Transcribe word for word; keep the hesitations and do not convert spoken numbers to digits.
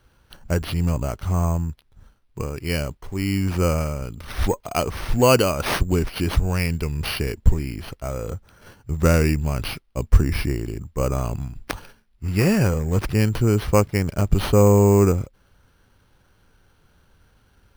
at gmail dot com. But yeah, please uh, fl- uh, flood us with just random shit, please. Uh, very much appreciated. But um, yeah, let's get into this fucking episode.